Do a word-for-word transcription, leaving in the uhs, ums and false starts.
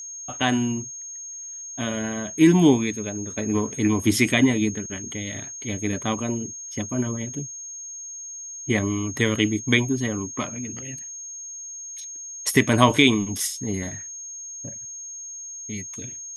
akan eh, ilmu gitu kan, bukan ilmu, ilmu fisikanya gitu kan, kayak yang kita tahu kan siapa namanya tuh, yang teori Big Bang tuh saya lupa gitu ya. Stephen Hawking, iya itu.